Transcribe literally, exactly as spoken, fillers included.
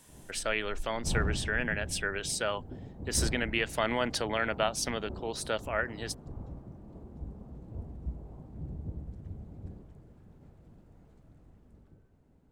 or cellular phone service or internet service. So this is going to be a fun one to learn about some of the cool stuff Art and his